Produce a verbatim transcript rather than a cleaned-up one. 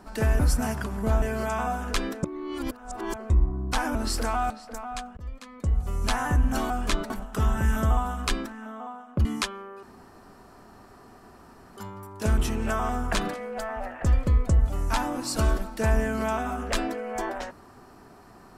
Dance like a rolling rock. I'm a star. Now I know what's going on. Don't you know? I was on a daily rock.